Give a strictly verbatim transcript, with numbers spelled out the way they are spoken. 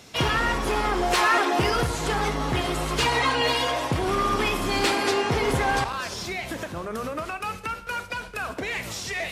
No, no, no, no, no, no, no, no, no, no, no, bitch, shit!